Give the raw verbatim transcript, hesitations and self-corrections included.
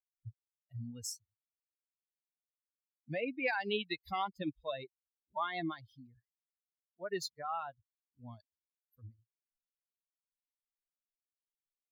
and listen. Maybe I need to contemplate, why am I here? What does God want for me?